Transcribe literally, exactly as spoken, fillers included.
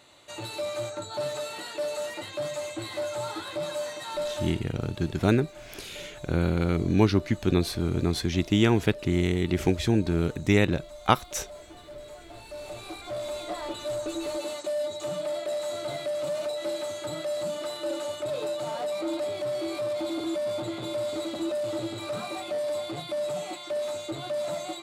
qui est euh, de, de Vannes. Euh, moi j'occupe dans ce, dans ce G T I A en fait les, les fonctions de D L Art.